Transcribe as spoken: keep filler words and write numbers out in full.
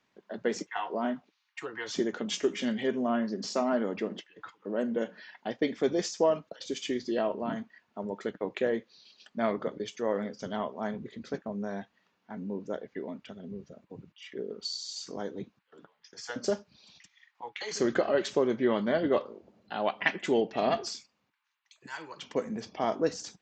a basic outline? Do you want to be able to see the construction and hidden lines inside, or do you want it to be a color render? I think for this one, let's just choose the outline and we'll click OK. Now we've got this drawing, it's an outline. We can click on there and move that if you want. I'm going to move that over just slightly to the center. Okay, so we've got our exploded view on there. We've got our actual parts. Now we want to put in this part list.